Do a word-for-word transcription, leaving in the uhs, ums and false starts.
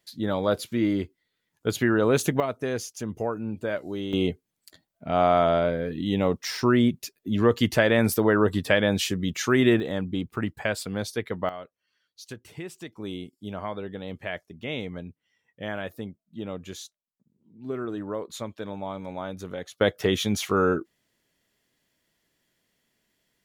you know, let's be let's be realistic about this. It's important that we, uh, you know, treat rookie tight ends the way rookie tight ends should be treated, and be pretty pessimistic about statistically, you know, how they're going to impact the game. And and I think, you know, just literally wrote something along the lines of expectations for